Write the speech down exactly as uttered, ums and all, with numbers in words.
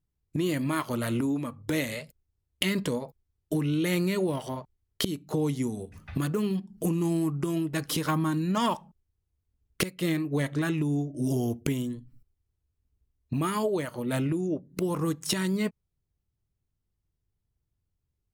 ni imako lalu maber ento ulenge woko ki koyo madong unongo dong dakika manok keken wek lalu wo piny ma weko lalu poto chanye